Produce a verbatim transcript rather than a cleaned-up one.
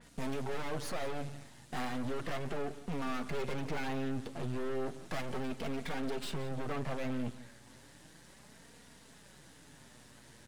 When you go outside and you're trying to uh, create any client, you're trying to make any transaction, you don't have any